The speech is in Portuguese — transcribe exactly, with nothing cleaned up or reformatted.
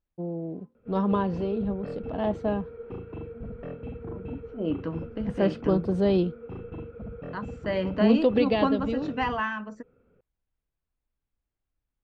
no no armazém, já vou separar essa Perfeito, essas perfeito. plantas aí. Tá certo. Muito Aí, tu- obrigada, quando você viu? estiver lá, você